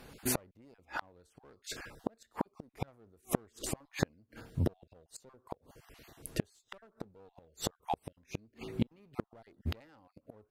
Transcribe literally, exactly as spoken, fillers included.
this idea of how this works, let's quickly cover the first function, bullhole circle. To start the bullhole circle function, you need to write down or